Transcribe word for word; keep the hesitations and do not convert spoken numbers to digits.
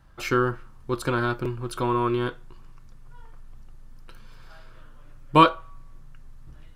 Sure what's gonna happen, what's going on yet. But